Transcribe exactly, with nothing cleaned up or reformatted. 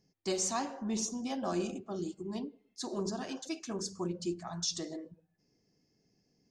Deshalb müssen wir neue Überlegungen zu unserer Entwicklungspolitik anstellen.